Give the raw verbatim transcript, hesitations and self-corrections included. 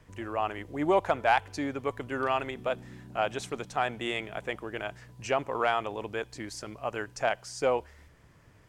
Deuteronomy. We will come back to the book of Deuteronomy, but uh, just for the time being, I think we're going to jump around a little bit to some other texts. So